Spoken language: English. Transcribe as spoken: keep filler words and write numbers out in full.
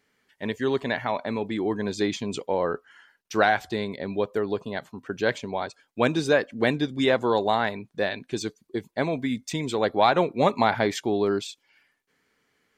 And if you're looking at how M L B organizations are drafting and what they're looking at from projection wise, when does that, when did we ever align then? Because if, if M L B teams are like, well, I don't want my high schoolers